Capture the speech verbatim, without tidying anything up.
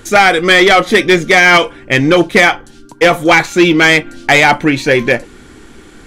Excited, man. Y'all check this guy out. And no cap, F Y C, man. Hey, I appreciate that.